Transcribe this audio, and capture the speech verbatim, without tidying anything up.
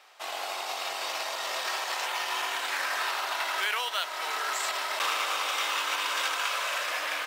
Good hold up, Coders.